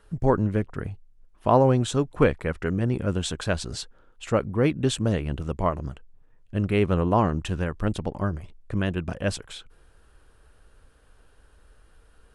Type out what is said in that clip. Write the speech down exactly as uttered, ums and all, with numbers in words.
important victory, following so quick after many other successes, struck great dismay into the Parliament, and gave an alarm to their principal army, commanded by Essex.